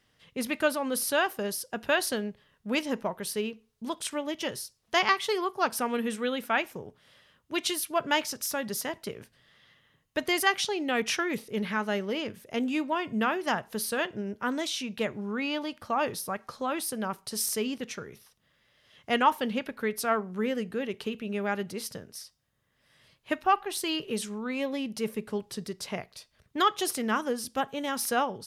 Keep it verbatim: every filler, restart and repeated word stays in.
is because on the surface, a person with hypocrisy looks religious. They actually look like someone who's really faithful, which is what makes it so deceptive. But there's actually no truth in how they live, and you won't know that for certain unless you get really close, like close enough to see the truth. And often hypocrites are really good at keeping you at a distance. Hypocrisy is really difficult to detect, not just in others, but in ourselves.